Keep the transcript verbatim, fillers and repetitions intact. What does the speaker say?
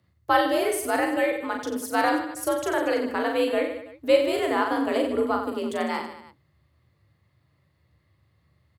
பல்வேறு ஸ்வரங்கள் மற்றும் ஸ்வரம் சொற்றொடர்களின் கலவைகள் வெவ்வேறு ராகங்களை உருவாக்குகின்றன.